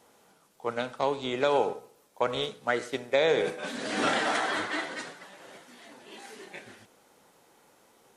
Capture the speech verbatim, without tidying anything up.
คนนั้นเขาฮีโร่คนนี้ไมซินเดอร์